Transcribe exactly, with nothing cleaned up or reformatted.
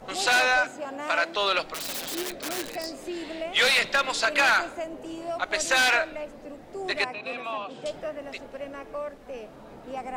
usada para todos los procesos electorales. Y hoy estamos acá, a pesar de que tenemos...